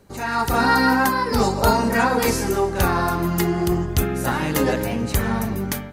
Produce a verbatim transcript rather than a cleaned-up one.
ชาวฟ้าลูกองค์พระวิษณุกรรมสายเลือดแห่งชาติ